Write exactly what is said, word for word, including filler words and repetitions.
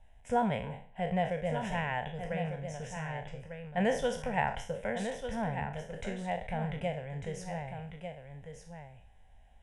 Slumming had never been a fad with Raymond's society, and this was perhaps the first time that the two had come together in this way.